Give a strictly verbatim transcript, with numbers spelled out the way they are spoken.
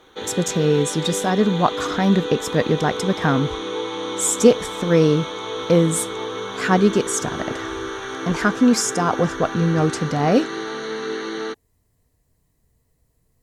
expertise. You've decided what kind of expert you'd like to become. Step three is, how do you get started? And how can you start with what you know today